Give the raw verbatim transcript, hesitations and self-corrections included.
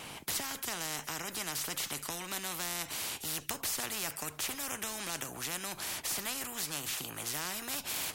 Přátelé a rodina slečny Colemanové ji popsali jako činorodou mladou ženu s nejrůznějšími zájmy,